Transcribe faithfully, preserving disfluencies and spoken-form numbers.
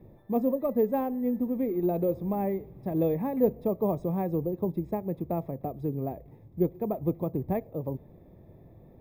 Mặc dù vẫn còn thời gian nhưng thưa quý vị là đội Smile trả lời hai lượt cho câu hỏi số hai rồi vẫn không chính xác nên chúng ta phải tạm dừng lại việc các bạn vượt qua thử thách ở vòng